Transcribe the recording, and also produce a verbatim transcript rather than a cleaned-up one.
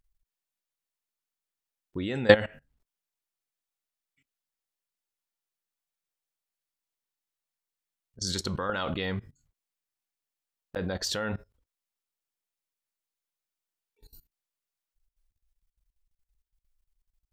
We in there. This is just a burnout game. Head next turn.